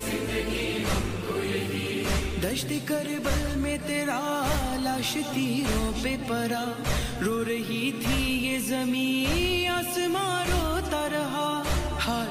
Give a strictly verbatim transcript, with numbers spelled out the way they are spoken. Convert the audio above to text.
दश्त करबल में तेरा लाश तीरों पे पड़ा, रो रही थी ये ज़मीं आसमां रोता रहा।